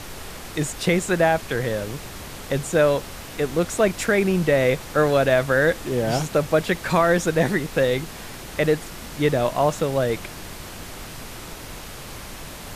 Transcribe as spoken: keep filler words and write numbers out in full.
is chasing after him. And so it looks like Training Day or whatever. Yeah. Just a bunch of cars and everything. And it's, you know, also like